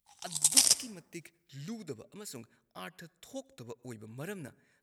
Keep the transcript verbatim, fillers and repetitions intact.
ꯑꯗꯨꯛꯀꯤ ꯃꯇꯤꯛ ꯂꯨꯗꯕ ꯑꯃꯁꯨꯡ ꯑꯔꯊ ꯊꯣꯛꯇꯕ ꯑꯣꯏꯕ ꯃꯔꯝꯅ